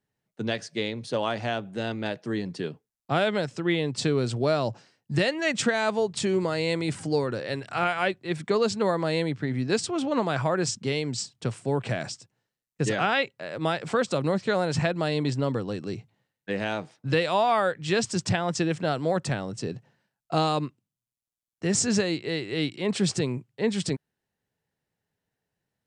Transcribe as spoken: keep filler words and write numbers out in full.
the next game. So I have them at three and two. I have them at three and two as well. Then they traveled to Miami, Florida, and I, I if you go listen to our Miami preview, this was one of my hardest games to forecast because yeah. I my first off, North Carolina's had Miami's number lately. They have. They are just as talented, if not more talented. Um, this is a, a a interesting interesting.